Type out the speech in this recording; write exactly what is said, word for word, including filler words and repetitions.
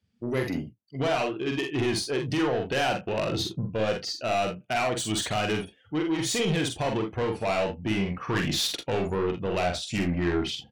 ready? Well, his dear old dad was, but uh, Alex was kind of, we, we've seen his public profile be increased over the last few years.